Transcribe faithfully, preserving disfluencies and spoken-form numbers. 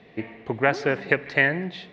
progressive hip tinge,